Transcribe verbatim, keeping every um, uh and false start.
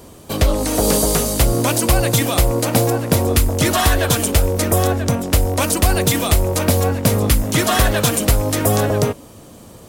Bantu bana give up. Give up the bantu. Bantu bana give up. Give up the bantu.